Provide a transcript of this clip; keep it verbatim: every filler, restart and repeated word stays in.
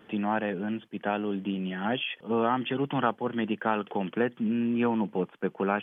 continuare în spitalul din Iași. Am cerut un raport medical complet, eu nu pot specula